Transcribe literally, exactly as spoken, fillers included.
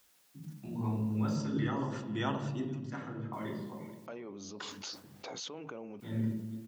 وممثل يعرف بيعرف يدي مساحة للي حواليه الصراحة. ايوه بالظبط، تحسهم كانوا مت... يعني